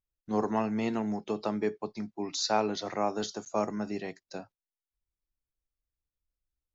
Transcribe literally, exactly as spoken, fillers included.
Normalment el motor també pot impulsar les rodes de forma directa.